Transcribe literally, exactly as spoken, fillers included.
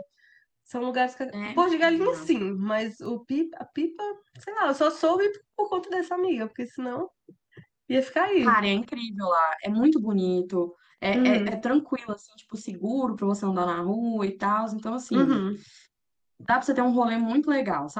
São lugares que... É, Porto de Galinhas, não. sim, mas o pipa, a pipa, sei lá, eu só soube por conta dessa amiga, porque senão ia ficar aí. Cara, é incrível lá, é muito bonito, é, é, é Uhum, tranquilo, assim, tipo, seguro pra você andar na rua e tal. Então, assim, uhum. dá pra você ter um rolê muito legal,